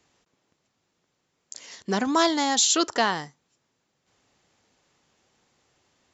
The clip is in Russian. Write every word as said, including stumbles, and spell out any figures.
нормальная шутка